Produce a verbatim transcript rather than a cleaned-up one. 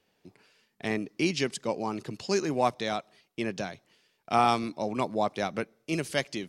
And Egypt got one completely wiped out in a day. Um, or not wiped out, but ineffective